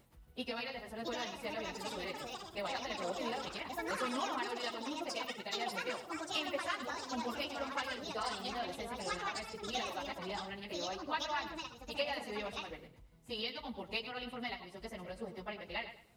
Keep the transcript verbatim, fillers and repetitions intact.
Y que va a ir al defensor después de denunciar la violación de su derecho. Que vaya donde le provoque vida lo que quiera. Eso no nos van a olvidar los niños que tienen que explicar el deseo. Empezando con por qué hicieron fallo el juzgado de niñez y adolescencia que ordenaba restituir a los acogida a una niña que llevaba ahí cuatro años y que ella decidió llevarse al verde. Siguiendo con por qué ignoró el informe de la comisión que se nombró en su gestión para investigar